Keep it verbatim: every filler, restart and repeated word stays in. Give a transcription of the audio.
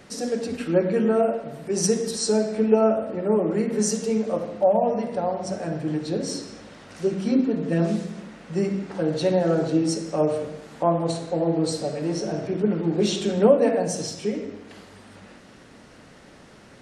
Systematic, regular visit, circular, you know, revisiting of all the towns and villages. They keep with them the uh, genealogies of almost all those families, and people who wish to know their ancestry